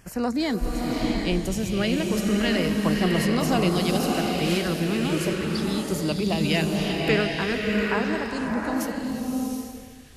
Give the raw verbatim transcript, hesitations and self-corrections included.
los dientes. Entonces no hay la costumbre de, por ejemplo, si uno sale, no lleva su cartera, lo primero, no, los espejitos, su lápiz labial. Pero, a ver, a ver la cartera, buscamos